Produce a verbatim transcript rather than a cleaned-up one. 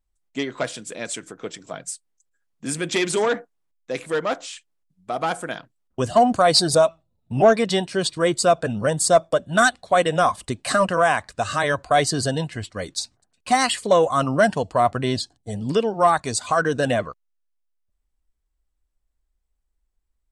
get your questions answered for coaching clients. This has been James Orr. Thank you very much. Bye-bye for now. With home prices up, mortgage interest rates up, and rents up, but not quite enough to counteract the higher prices and interest rates, cash flow on rental properties in Little Rock is harder than ever.